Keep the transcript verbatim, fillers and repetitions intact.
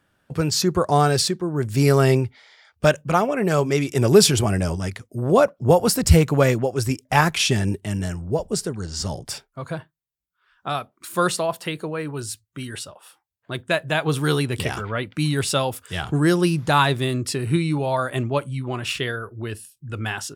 open, super honest, super revealing. But but I want to know, maybe, and the listeners want to know, like, what what was the takeaway? What was the action? And then what was the result? Okay. Uh, first off, takeaway was be yourself. Like that, that was really the kicker, yeah. right? Be yourself, yeah. really dive into who you are and what you want to share with the masses.